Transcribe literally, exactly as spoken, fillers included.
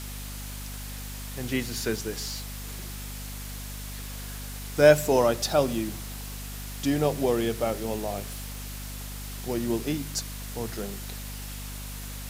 And Jesus says this, "Therefore I tell you, do not worry about your life, what you will eat or drink,